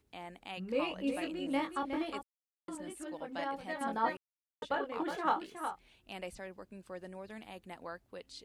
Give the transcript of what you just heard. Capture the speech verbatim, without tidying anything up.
an ag college by any means. It's a business school, but it had some great opportunities. And I started working for the Northern Ag Network, which